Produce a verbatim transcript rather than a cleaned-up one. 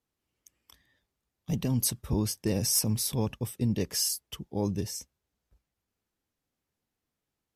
I don't suppose there's some sort of index to all this?